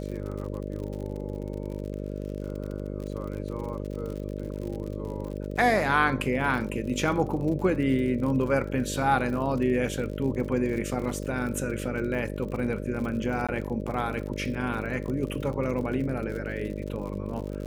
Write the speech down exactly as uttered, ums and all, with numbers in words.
sì, una roba più eh, non so, resort, tutto incluso. Eh, anche, anche, diciamo comunque di non dover pensare, no? Di essere tu che poi devi rifare la stanza, rifare il letto, prenderti da mangiare, comprare, cucinare. Ecco, io tutta quella roba lì me la leverei di torno, no?